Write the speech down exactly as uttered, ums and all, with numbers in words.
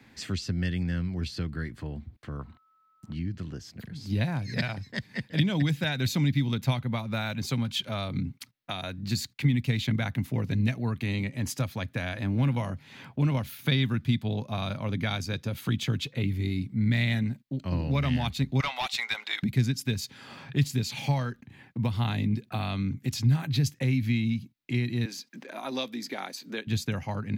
Thanks for submitting them. We're so grateful for you, the listeners. Yeah, yeah. And, you know, with that, there's so many people that talk about that and so much um, uh, just communication back and forth and networking and stuff like that. And one of our one of our favorite people uh, are the guys at uh, Free Church A V. Man, oh, what man. I'm watching, what I'm watching them do, because it's this, it's this heart behind. Um, it's not just A V. It is. I love these guys. They're just their heart and